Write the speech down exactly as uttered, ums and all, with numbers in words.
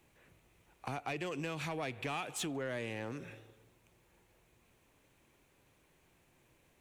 I, I don't know how I got to where I am.